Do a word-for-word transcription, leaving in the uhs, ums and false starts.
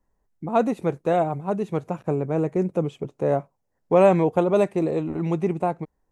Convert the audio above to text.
محدش مرتاح، محدش مرتاح، خلي بالك انت مش مرتاح، ولا وخلي بالك ال- ال- المدير بتاعك.